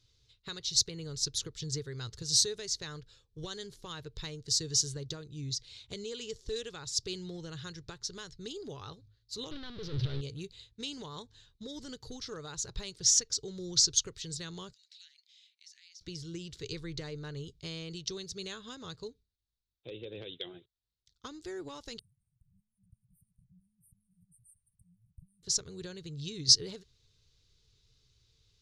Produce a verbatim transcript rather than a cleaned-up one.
how much you're spending on subscriptions every month, because the surveys found one in five are paying for services they don't use, and nearly a third of us spend more than one hundred bucks a month. Meanwhile, it's a lot of numbers I'm throwing at you. Meanwhile, more than a quarter of us are paying for six or more subscriptions. Now, Michael McLean is A S B's lead for Everyday Money, and he joins me now. Hi, Michael. Hey, Heather. How are you going? I'm very well, thank you. For something we don't even use. Have